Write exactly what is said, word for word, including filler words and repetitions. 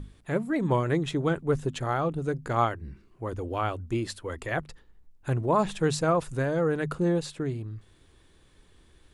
Every morning she went with the child to the garden where the wild beasts were kept, and washed herself there in a clear stream.